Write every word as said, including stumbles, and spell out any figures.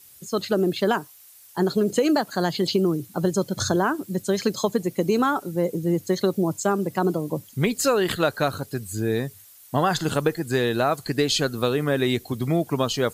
יסוד של הממשלה. אנחנו נמצאים בהתחלה של שינוי, אבל זאת התחלה, וצריך לדחוף את זה קדימה, וזה צריך להיות מועצם בכמה דרגות. מי צריך לקחת את זה, ממש לחבק את זה אליו, כדי שהדברים האלה יקודמו, כלומר שיהפכו